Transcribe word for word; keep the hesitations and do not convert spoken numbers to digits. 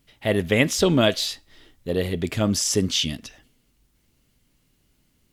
had advanced so much that it had become sentient.